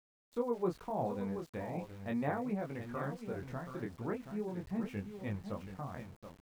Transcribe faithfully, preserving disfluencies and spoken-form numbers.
So it was called in its day, and now we have an occurrence that attracted a great deal of attention in its own time.